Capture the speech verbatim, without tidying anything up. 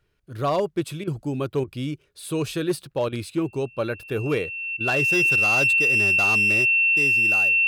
راؤ پچھلی حکومتوں کی سوشلسٹ پالیسیوں کو پلٹتے ہوئے لائسنس راج کے انہدام میں تیزی لائے۔